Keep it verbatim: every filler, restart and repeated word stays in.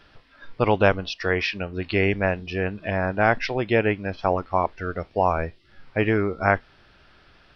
little demonstration of the game engine and actually getting this helicopter to fly. I do act